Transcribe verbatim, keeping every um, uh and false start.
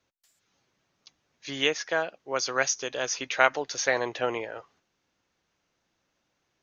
Viesca was arrested as he traveled to San Antonio.